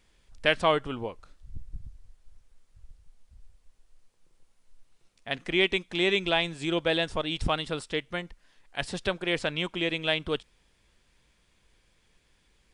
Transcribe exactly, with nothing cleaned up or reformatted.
That's how it will work. And creating clearing line zero balance for each financial statement. A system creates a new clearing line to achieve